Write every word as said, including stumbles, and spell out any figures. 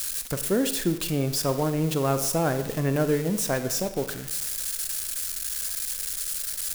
The first who came saw one angel outside and another inside the sepulchre.